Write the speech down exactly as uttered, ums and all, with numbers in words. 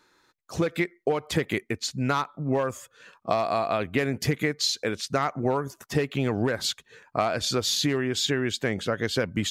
click it or ticket. It's not worth uh, uh, getting tickets, and it's not worth taking a risk. Uh, this is a serious, serious thing. So like I said, be